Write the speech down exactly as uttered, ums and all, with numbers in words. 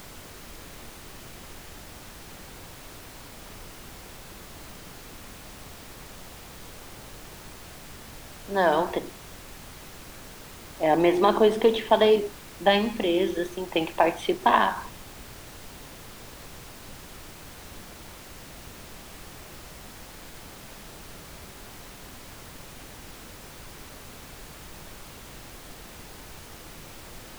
Não, tem- é a mesma coisa que eu te falei da empresa, assim, tem que participar.